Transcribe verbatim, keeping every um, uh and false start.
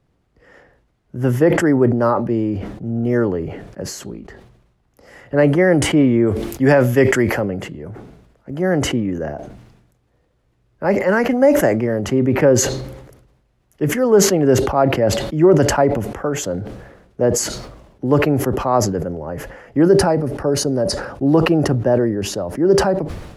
the victory would not be nearly as sweet. And I guarantee you, you have victory coming to you. I guarantee you that. I, and I can make that guarantee because if you're listening to this podcast, you're the type of person that's looking for positive in life. You're the type of person that's looking to better yourself. You're the type of